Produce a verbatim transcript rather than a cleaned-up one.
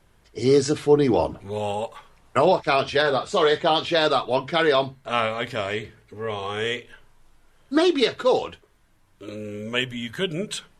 Here's a funny one. What? No, I can't share that. Sorry, I can't share that one. Carry on. Oh, okay. Right. Maybe I could. Mm, maybe you couldn't.